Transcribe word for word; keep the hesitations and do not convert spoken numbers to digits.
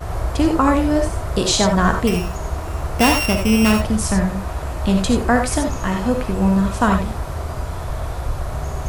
Too arduous it shall not be. That can be my concern, and too irksome I hope you will not find it.